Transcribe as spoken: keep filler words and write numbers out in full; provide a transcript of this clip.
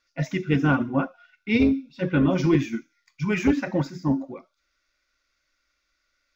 à ce qui est présent à moi et simplement jouer le jeu. Jouer le jeu, ça consiste en quoi?